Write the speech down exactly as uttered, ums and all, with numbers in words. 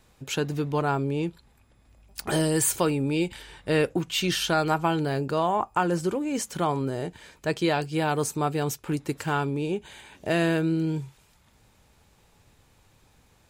przed wyborami swoimi ucisza Nawalnego, ale z drugiej strony, takie jak ja rozmawiam z politykami,